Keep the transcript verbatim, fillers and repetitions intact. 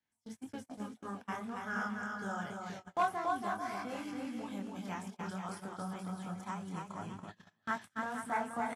روپندو هم داره. بازم میگم خیلی مهمه که از کجا از کدام اینتون تهیه کنید. حتما سعی کنید